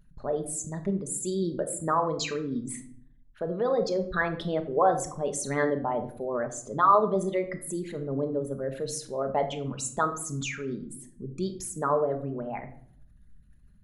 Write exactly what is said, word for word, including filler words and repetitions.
place, nothing to see but snow and trees. For the village of Pine Camp was quite surrounded by the forest, and all the visitor could see from the windows of her first floor bedroom were stumps and trees, with deep snow everywhere.